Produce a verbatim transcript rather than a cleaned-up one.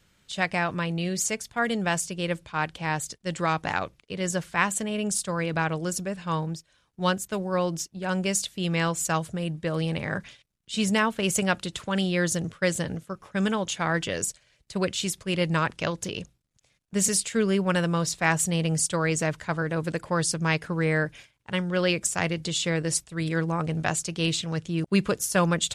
Check out my new six-part investigative podcast, The Dropout. It is a fascinating story about Elizabeth Holmes, once the world's youngest female self-made billionaire. She's now facing up to twenty years in prison for criminal charges to which she's pleaded not guilty. This is truly one of the most fascinating stories I've covered over the course of my career, and I'm really excited to share this three-year-long investigation with you. We put so much